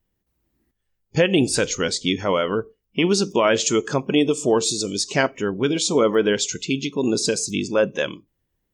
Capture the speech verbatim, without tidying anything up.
Pending such rescue, however, he was obliged to accompany the forces of his captor whithersoever their strategical necessities led them.